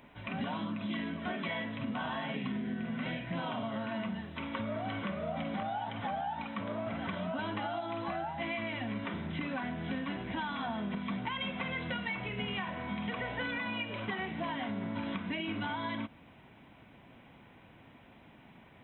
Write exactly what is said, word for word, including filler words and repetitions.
Don't you forget my unicorn. Well, Noah failed to answer the call, and he finished up making the yacht just as the rain started falling. But he bought